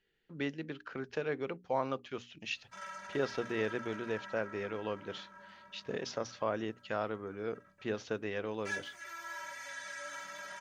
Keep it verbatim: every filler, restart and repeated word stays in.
belli bir kritere göre puanlatıyorsun işte. Piyasa değeri bölü defter değeri olabilir. İşte esas faaliyet karı bölü piyasa değeri olabilir.